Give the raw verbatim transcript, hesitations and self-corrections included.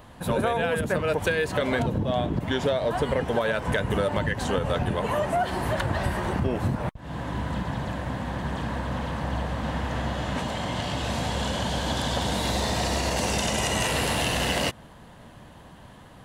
No minä, jos sä vedät seiskan, niin tota, kyllä sä oot sen verran kova jätkä, että kyllä mä keksin jotain kivaa. Uh.